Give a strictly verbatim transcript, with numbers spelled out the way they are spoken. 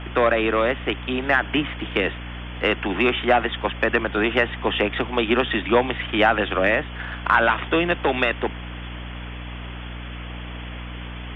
Τώρα οι ροές εκεί είναι αντίστοιχες ε, του δύο χιλιάδες είκοσι πέντε με το δύο χιλιάδες είκοσι έξι. Έχουμε γύρω στις δυόμισι χιλιάδες ροές, αλλά αυτό είναι το μέτωπο